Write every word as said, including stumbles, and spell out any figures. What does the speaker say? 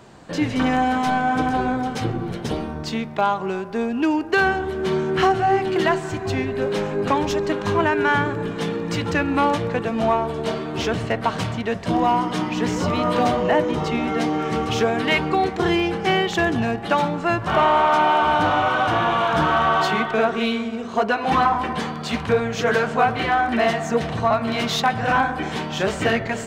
Tu viens, tu parles de nous deux avec lassitude. Quand je te prends la main, tu te moques de moi. Je fais partie de toi, je suis ton habitude. Je l'ai compris et je ne t'en veux pas. Tu peux rire de moi, tu peux, je le vois bien, mais au premier chagrin, je sais que